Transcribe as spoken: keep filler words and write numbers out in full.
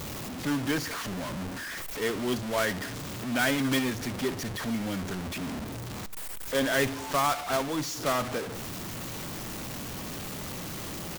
through disc form, it was like nine minutes to get to twenty-one thirteen. And I thought, I always thought that